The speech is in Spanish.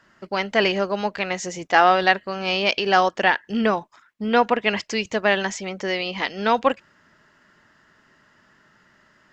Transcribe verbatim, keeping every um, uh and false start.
De cuenta, le dijo como que necesitaba hablar con ella y la otra, no, no porque no estuviste para el nacimiento de mi hija, no porque